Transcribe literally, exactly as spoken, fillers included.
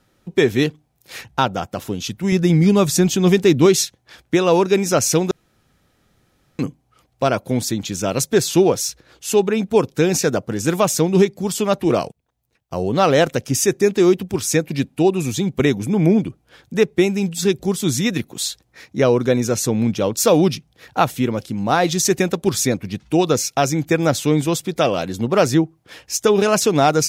O P V. A data foi instituída em mil novecentos e noventa e dois pela Organização da para conscientizar as pessoas sobre a importância da preservação do recurso natural. A ONU alerta que setenta e oito por cento de todos os empregos no mundo dependem dos recursos hídricos, e a Organização Mundial de Saúde afirma que mais de setenta por cento de todas as internações hospitalares no Brasil estão relacionadas